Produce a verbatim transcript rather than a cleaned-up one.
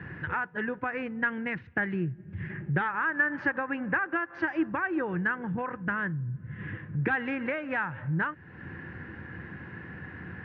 at lupain ng Neftali, daanan sa gawing dagat sa ibayo ng Jordan, Galilea ng